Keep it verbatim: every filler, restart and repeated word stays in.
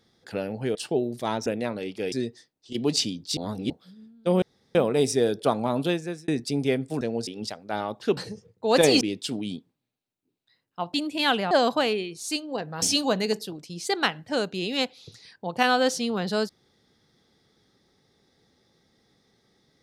可能会有错误发生那样的一个是提不起劲，都会有类似的状况，所以这是今天负能量影响大家特别国际特别注意。好，今天要聊社会新闻嘛，新闻的一个主题是蛮特别，因为我看到这新闻说